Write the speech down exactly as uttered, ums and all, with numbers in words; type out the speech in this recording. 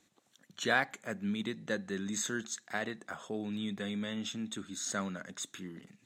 Jack admitted that the lizards added a whole new dimension to his sauna experience.